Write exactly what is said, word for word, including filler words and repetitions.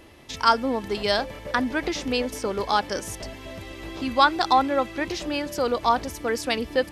Album of the Year and British Male Solo Artist. He won the honour of British Male Solo Artist for his twenty-fifth